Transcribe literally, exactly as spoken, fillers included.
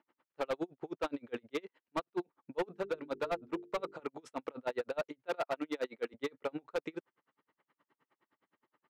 ಸ್ಥಳವು ಭೂತಾನಿಗಳಿಗೆ ಮತ್ತು ಬೌದ್ಧ ಧರ್ಮದ ದೃಕ್ಪಾ ಖರ್ಗು ಸಂಪ್ರದಾಯದ ಇತರ ಅನುಯಾಯಿಗಳಿಗೆ ಪ್ರಮುಖ ತೀರ್ಥ